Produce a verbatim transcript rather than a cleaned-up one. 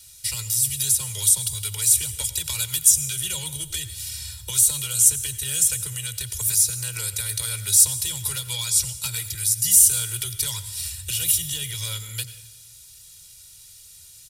dix-huit décembre au centre de Bressuire porté par la médecine de ville regroupée au sein de la C P T S, la communauté professionnelle territoriale de santé, en collaboration avec le S D I S, le docteur Jacques Liègre,